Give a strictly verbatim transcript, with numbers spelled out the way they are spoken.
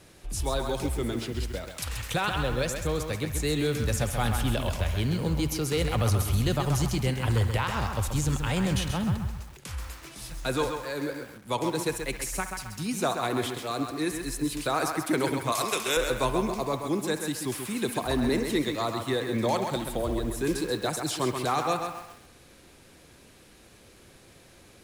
Zwei Wochen für Menschen gesperrt. Klar, an der West Coast, da gibt es Seelöwen, deshalb fahren viele auch dahin, um die zu sehen. Aber so viele, warum sind die denn alle da, auf diesem einen Strand? Also, ähm, warum das jetzt exakt dieser eine Strand ist, ist nicht klar. Es gibt ja noch ein paar andere. Warum aber grundsätzlich so viele, vor allem Männchen gerade hier im Norden Kaliforniens sind, das ist schon klarer.